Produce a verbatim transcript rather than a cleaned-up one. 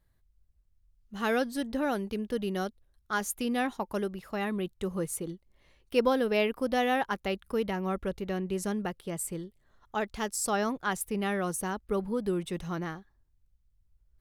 ভাৰত যুদ্ধৰ অন্তিমটো দিনত, আষ্টিনাৰ সকলো বিষয়াৰ মৃত্যু হৈছিল, কেৱল ৱেৰকুদাৰাৰ আটাইতকৈ ডাঙৰ প্ৰতিদ্বন্দ্বীজন বাকী আছিল, অৰ্থাৎ স্বয়ং আষ্টিনাৰ ৰজা প্ৰভু দুৰ্যোধনা।